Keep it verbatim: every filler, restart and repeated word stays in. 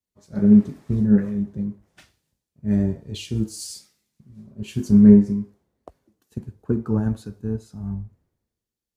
I don't need to clean or anything. And it shoots, it shoots amazing. Take a quick glance at this. Um,